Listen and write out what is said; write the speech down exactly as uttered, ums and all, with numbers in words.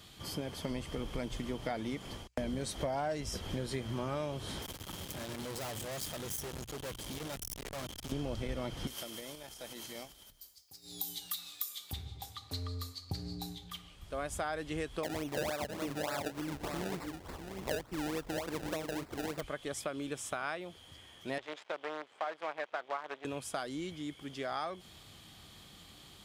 né, principalmente pelo plantio de eucalipto. É, meus pais, meus irmãos, é, meus avós faleceram tudo aqui, nasceram aqui, morreram aqui também nessa região. Então essa área de retomo dela tem uma área de limpeza, ela que tem a pressão da empresa para que as famílias saiam. Né? A gente também faz uma retaguarda de não sair, de ir para o diálogo.